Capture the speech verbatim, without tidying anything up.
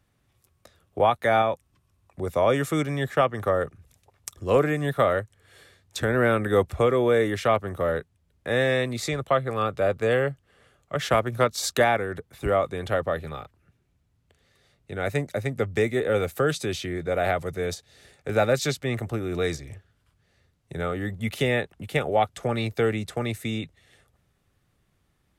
walk out with all your food in your shopping cart, load it in your car, turn around to go put away your shopping cart, and you see in the parking lot that there are shopping carts scattered throughout the entire parking lot. You know, I think I think the big or the first issue that I have with this is that that's just being completely lazy. You know, you you can't you can't walk twenty, thirty, twenty feet